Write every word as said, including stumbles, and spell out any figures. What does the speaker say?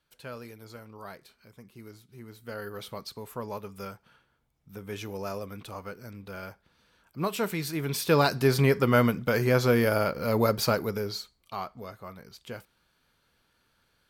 Turley in his own right. I think he was he was very responsible for a lot of the the visual element of it, and uh, I'm not sure if he's even still at Disney at the moment, but he has a, uh, a website with his artwork on it. It's Jeff.